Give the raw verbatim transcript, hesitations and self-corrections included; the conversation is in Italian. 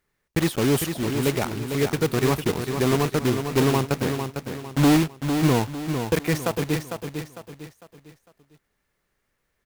per i suoi oscuri legami con gli attentatori mafiosi del novantadue, del novantatré. Lui no, no, perché è stato